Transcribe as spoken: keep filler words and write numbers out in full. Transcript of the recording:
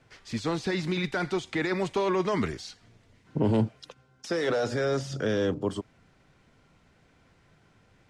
Si son seis mil y tantos, queremos todos los nombres. Uh-huh. Sí, gracias eh, por su...